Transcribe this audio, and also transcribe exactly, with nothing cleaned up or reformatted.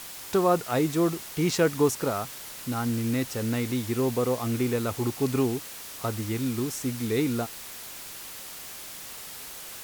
ಇಷ್ಟವಾದ್ ಐಜೋಡ್ tea ಶರ್ಟ್ಗೋಸ್ಕರ ನಾನ್ ನಿನ್ನೆ ಚೆನ್ನೈಲಿ ಇರೋಬರೋ ಅಂಗ್ಡಿಲೆಲ್ಲ ಹುಡುಕುದ್ರೂ ಅದ್ ಎಲ್ಲೂ ಸಿಗ್ಲೇ ಇಲ್ಲ.